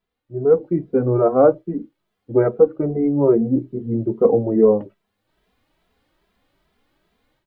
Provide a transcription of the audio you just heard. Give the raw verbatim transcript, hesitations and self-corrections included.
Nyuma yo kwisenura hasi, ngo yafashwe n'inkongi ihinduka umuyonga.